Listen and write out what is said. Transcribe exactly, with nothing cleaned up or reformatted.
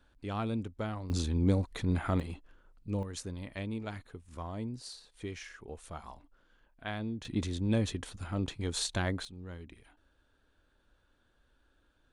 The island abounds in milk and honey, nor is there any lack of vines, fish, or fowl, and it is noted for the hunting of stags and roe deer.